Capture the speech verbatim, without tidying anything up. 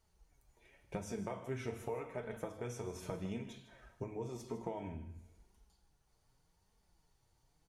Das simbabwische Volk hat etwas Besseres verdient und muss es bekommen.